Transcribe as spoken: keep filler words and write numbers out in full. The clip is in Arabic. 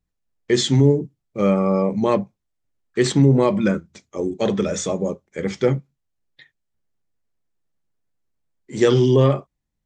اسمه آه ماب اسمه ماب لاند او ارض العصابات، عرفتها؟ يلا